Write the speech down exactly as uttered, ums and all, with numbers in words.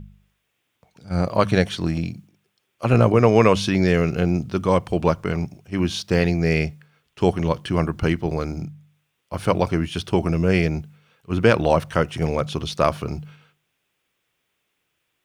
Uh, I can actually, I don't know, when I, when I was sitting there and, and the guy, Paul Blackburn, he was standing there talking to like two hundred people, and I felt like he was just talking to me, and it was about life coaching and all that sort of stuff. And